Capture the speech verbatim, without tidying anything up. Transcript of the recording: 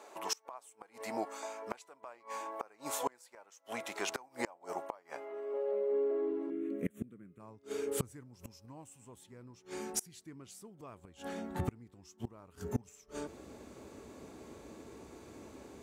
do espaço marítimo, mas também para influenciar as políticas da União Europeia. É fundamental fazermos dos nossos oceanos sistemas saudáveis que permitam explorar recursos